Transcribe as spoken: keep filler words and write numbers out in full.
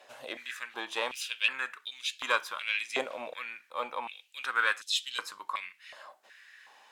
eben die von Bill James verwendet, um Spieler zu analysieren um, und, und um unterbewertete Spieler zu bekommen.